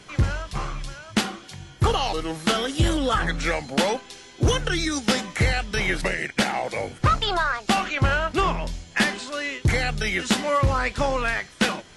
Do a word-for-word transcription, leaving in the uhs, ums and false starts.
Come on, little fella, you like a jump rope. What do you think candy is made out of? Pokemon. Pokemon? No, actually, candy is more like Kodak film.